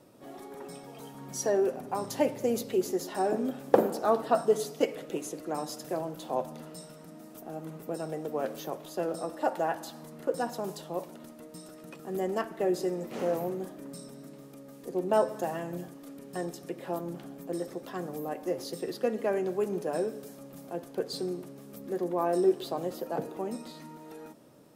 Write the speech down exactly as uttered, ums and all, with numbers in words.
So I'll take these pieces home and I'll cut this thick piece of glass to go on top um, when I'm in the workshop. So I'll cut that, put that on top, and then that goes in the kiln. It'll melt down and become a little panel like this. If it was going to go in a window, I'd put some little wire loops on it at that point.